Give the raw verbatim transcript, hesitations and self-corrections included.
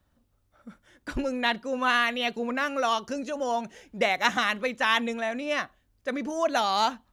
ก็มึงนัดกูมาเนี่ยกูมานั่งรอครึ่งชั่วโมงแดกอาหารไปจานนึงแล้วเนี่ยจะไม่พูดเหรอ